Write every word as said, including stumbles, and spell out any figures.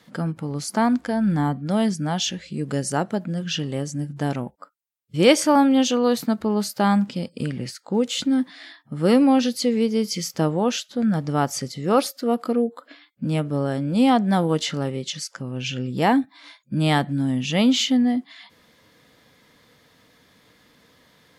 Камполустанка на одной из наших юго-западных железных дорог. Весело мне жилось на полустанке или скучно, вы можете видеть из того, что на двадцать верст вокруг не было ни одного человеческого жилья, ни одной женщины,